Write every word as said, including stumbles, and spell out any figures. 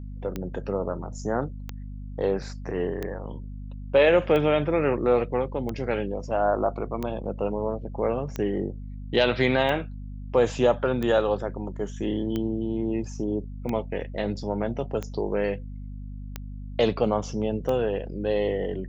actualmente programación. Este, pero pues obviamente lo, lo recuerdo con mucho cariño. O sea, la prepa me, me trae muy buenos recuerdos y, y al final, pues sí aprendí algo. O sea, como que sí, sí, como que en su momento pues tuve el conocimiento de, del